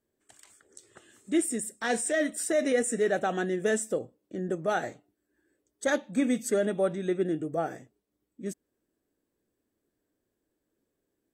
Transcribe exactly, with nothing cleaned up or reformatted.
This is, I said, said yesterday that I'm an investor in Dubai. Check, give it to anybody living in Dubai. You